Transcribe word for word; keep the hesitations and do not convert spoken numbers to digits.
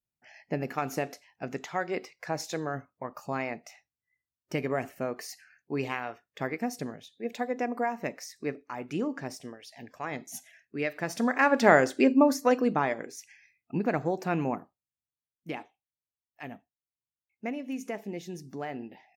Then the concept of the target customer or client. Take a breath, folks. We have target customers. We have target demographics. We have ideal customers and clients. We have customer avatars. We have most likely buyers. And we've got a whole ton more. Yeah, I know. Many of these definitions blend